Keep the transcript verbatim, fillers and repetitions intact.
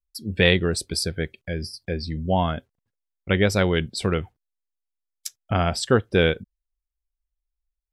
vague or as specific as as you want. But I guess I would sort of uh, skirt the